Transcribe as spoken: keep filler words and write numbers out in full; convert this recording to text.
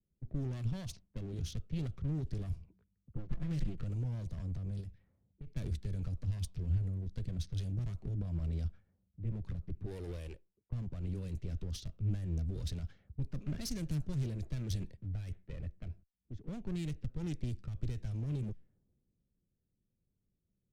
Kuullaan haastattelu, jossa Tiina Knuutila Amerikan maalta antaa meille etäyhteyden kautta haastattelun. Hän on ollut tekemässä tosiaan Barack Obaman ja demokraattipuolueen kampanjointia tuossa männä vuosina. Mutta mä esitän tähän pohjalle nyt tämmöisen väitteen, että siis onko niin, että politiikkaa pidetään monimutkaisena